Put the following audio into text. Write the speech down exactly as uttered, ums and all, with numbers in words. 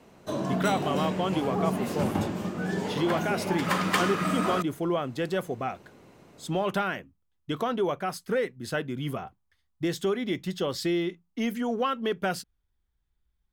The crab mama come dey waka for front. She dey waka straight and the pikin come dey follow am jeje for back. Small time, they come dey waka straight beside the river. The story dey teach us say if you want make person